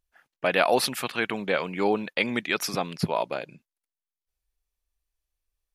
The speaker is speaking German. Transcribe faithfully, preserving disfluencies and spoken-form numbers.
bei der Außenvertretung der Union eng mit ihr zusammenzuarbeiten.